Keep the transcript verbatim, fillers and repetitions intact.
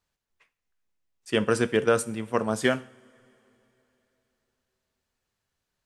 Siempre se pierde bastante información.